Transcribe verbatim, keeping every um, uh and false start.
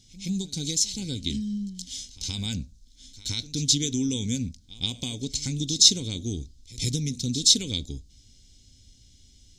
행복하게 살아가길. 음. 다만 가끔 집에 놀러오면 아빠하고 당구도 치러 가고 배드민턴도 치러 가고